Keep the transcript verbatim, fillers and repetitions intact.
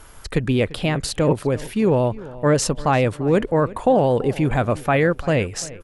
Could be a camp stove with fuel, or a supply of wood or coal if you have a fireplace.